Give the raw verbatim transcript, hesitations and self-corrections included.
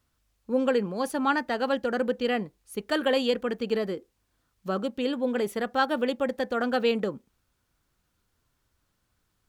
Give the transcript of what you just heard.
உங்களின் மோசமான தகவல்தொடர்பு திறன் சிக்கல்களை ஏற்படுத்துகிறது, வகுப்பில் உங்களை சிறப்பாக வெளிப்படுத்தத் தொடங்க வேண்டும்.